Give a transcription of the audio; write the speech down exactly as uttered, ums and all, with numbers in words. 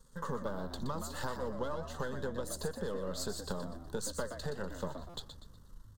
acrobat must have a well-trained vestibular system, the spectator thought.